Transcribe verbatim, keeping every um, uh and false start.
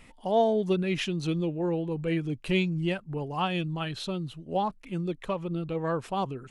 all the nations in the world obey the king, yet will I and my sons walk in the covenant of our fathers.